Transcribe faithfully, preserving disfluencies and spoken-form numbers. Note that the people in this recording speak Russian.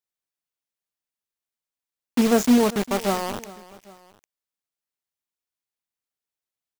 Невозможно пожаловаться.